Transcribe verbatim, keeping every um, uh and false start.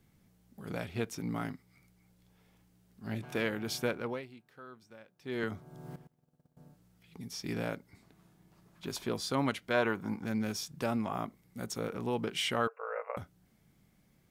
where that hits in my, right there, just that, the way he curves that too. If you can see that, just feels so much better than, than this Dunlop. That's a, a little bit sharper of a